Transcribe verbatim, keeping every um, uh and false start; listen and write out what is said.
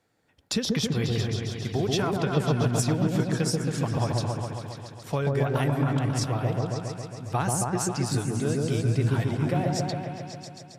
Tischgespräche, die Botschaft der Reformation für Christen von heute. Folge hundertzwei. Was ist die Sünde gegen den Heiligen Geist?